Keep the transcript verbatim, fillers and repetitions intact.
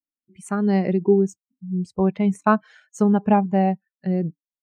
pisane reguły społeczeństwa są naprawdę